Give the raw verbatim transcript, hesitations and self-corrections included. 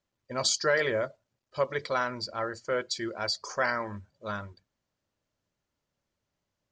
In Australia, public lands are referred to as Crown land.